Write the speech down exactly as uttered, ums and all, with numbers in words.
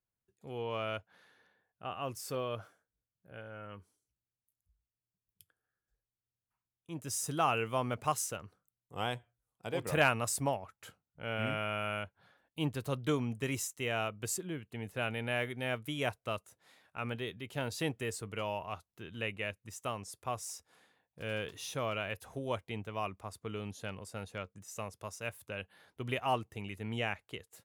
Och ja, alltså eh, inte slarva med passen. Nej, ja, det är och bra. Träna smart. Mm. Eh, inte ta dumdristiga beslut i min träning när jag, när jag vet att ja, men det, det kanske inte är så bra att lägga ett distanspass, eh, köra ett hårt intervallpass på lunchen och sen köra ett distanspass efter. Då blir allting lite mjäkigt.